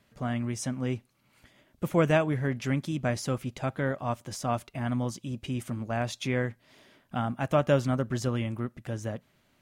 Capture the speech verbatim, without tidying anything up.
playing recently. Before that, we heard Drinky by Sophie Tucker off the Soft Animals E P from last year. Um, I thought that was another Brazilian group because that